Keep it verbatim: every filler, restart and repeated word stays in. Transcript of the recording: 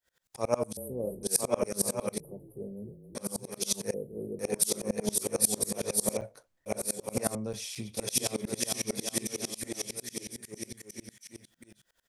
para avcısı vardı. Para avcısı vardı. İşte böyle olarak bir anda şirket